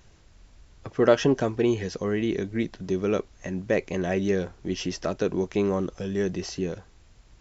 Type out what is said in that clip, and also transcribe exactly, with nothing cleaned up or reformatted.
A production company has already agreed to develop and back an idea which he started working on earlier this year